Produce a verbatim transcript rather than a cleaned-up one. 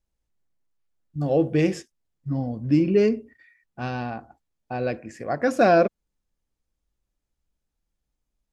No, ves, no, dile a, a la que se va a casar